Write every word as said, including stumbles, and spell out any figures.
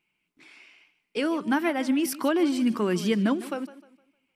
Eu, na verdade, a minha escolha de ginecologia não foi